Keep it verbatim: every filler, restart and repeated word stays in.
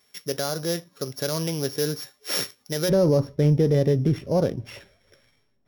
The target from surrounding vessels. Nevada was painted a reddish orange.